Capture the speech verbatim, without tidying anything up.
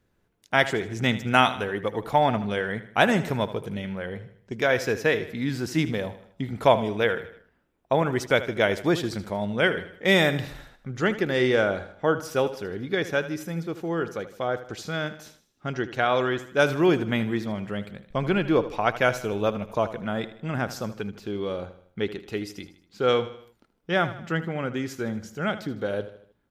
Actually, his name's not Larry, but we're calling him Larry. I didn't come up with the name Larry. The guy says, hey, if you use this email, you can call me Larry. I want to respect the guy's wishes and call him Larry. And I'm drinking a uh, hard seltzer. Have you guys had these things before? It's like five percent, one hundred calories. That's really the main reason why I'm drinking it. If I'm going to do a podcast at eleven o'clock at night, I'm going to have something to uh, make it tasty. So, yeah, I'm drinking one of these things. They're not too bad.